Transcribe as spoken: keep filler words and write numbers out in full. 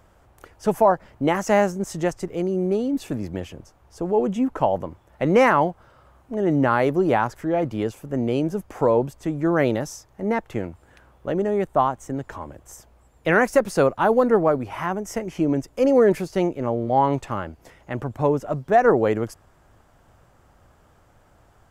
So far, NASA hasn't suggested any names for these missions. So what would you call them? And now, I'm going to naively ask for your ideas for the names of probes to Uranus and Neptune. Let me know your thoughts in the comments. In our next episode, I wonder why we haven't sent humans anywhere interesting in a long time and propose a better way to explore